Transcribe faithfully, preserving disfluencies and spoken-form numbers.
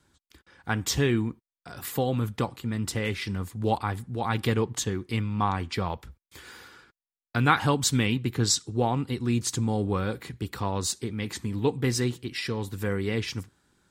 and two, a form of documentation of what I what I get up to in my job. And that helps me because, one, it leads to more work because it makes me look busy. It shows the variation of